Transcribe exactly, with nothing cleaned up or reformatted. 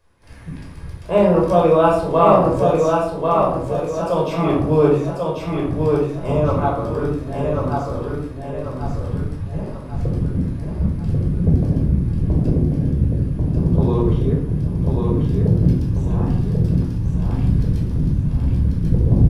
And it'll probably last a while. It'll probably last a while. That's, that's all treated wood. That's all treated wood. And it'll have a roof. And it'll have a roof. And it'll have a roof. And it'll have a roof. Pull over here. Pull over here. Side. Side.